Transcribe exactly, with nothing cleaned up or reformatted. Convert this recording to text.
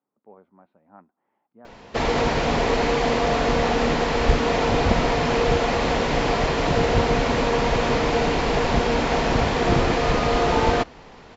Pohjoismaissa ihan jälkeen.